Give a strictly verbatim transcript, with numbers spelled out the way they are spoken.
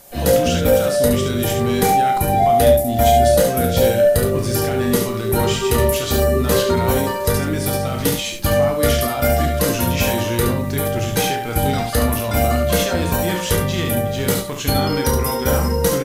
Od dłuższego czasu myśleliśmy, jak upamiętnić stulecie odzyskania niepodległości przez nasz kraj. Chcemy zostawić trwały ślad tych, którzy dzisiaj żyją, tych, którzy dzisiaj pracują w samorządach. Dzisiaj jest pierwszy dzień, gdzie rozpoczynamy program, który